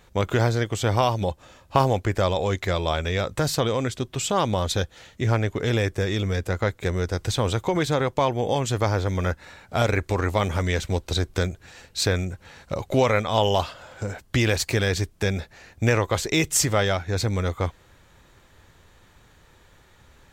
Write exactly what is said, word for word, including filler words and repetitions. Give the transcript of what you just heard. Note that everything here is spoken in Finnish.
vaan kyllähän se, niin kuin se hahmo, hahmon pitää olla oikeanlainen. Ja tässä oli onnistuttu saamaan se ihan niin kuin eleitä ja ilmeitä ja kaikkea myötä, että se on se komisario Palmu, on se vähän semmoinen ärripurri vanha mies, mutta sitten sen kuoren alla piileskelee sitten nerokas etsivä ja, ja semmoinen, joka